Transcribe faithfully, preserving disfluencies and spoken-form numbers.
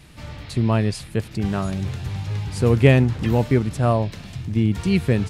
to minus fifty-nine. So again, you won't be able to tell the defense